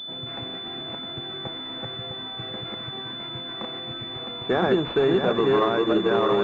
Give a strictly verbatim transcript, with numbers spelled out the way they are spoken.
Yeah, I can say you have a variety of